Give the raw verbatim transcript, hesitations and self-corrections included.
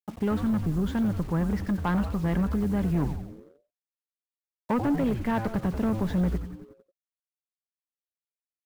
απλώς αναπηδούσαν με το που έβρισκαν πάνω στο δέρμα του λιονταριού. Όταν τελικά το κατατρόπωσε με την